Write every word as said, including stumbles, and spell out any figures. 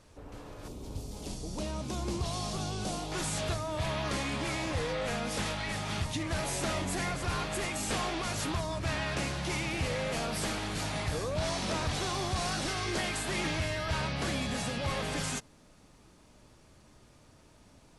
Well, the moral of the story is, you know, sometimes life takes so much more than it gives. Oh, but the one who makes the air I breathe is the one who fixes